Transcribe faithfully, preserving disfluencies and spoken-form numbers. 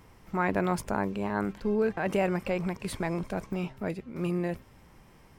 majd a nosztalgián túl a gyermekeiknek is megmutatni, hogy min nőtt